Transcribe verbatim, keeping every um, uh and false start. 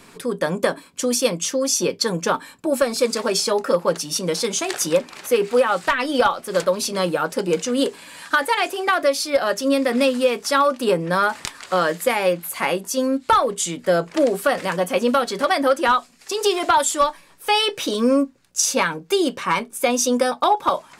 吐等等出现出血症状，部分甚至会休克或急性的肾衰竭，所以不要大意哦，这个东西呢也要特别注意。好，再来听到的是呃今天的内页焦点呢，呃在财经报纸的部分，两个财经报纸头版头条，经济日报说非屏抢地盘，三星跟 O P P O